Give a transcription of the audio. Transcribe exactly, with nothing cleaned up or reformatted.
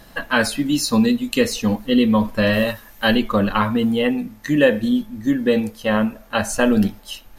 A suivi son éducation élémentaire à l'école arménienne Gulabi Gulbenkian à Salonique.